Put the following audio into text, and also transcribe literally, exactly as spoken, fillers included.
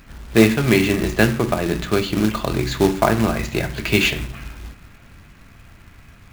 The information is then provided to our human colleagues who will finalize the application.